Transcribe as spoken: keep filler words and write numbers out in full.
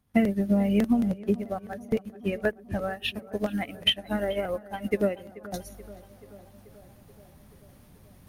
Bibayeho mu gihe bamaze igihe batabasha kubona imishahara yabo kandi bari ku kazi